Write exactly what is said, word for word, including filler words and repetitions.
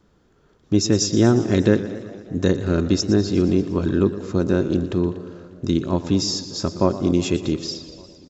Missus Yang added that her business unit will look further into the office's support initiatives.